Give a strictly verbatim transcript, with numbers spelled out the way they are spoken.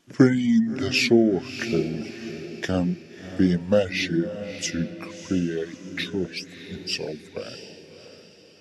Bringing the source code can be measured to create trust in software.